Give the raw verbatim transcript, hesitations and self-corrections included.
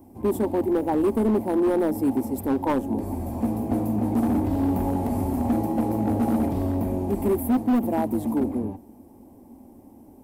πίσω από τη μεγαλύτερη μηχανή αναζήτησης στον κόσμο. Η κρυφή πλευρά της Google.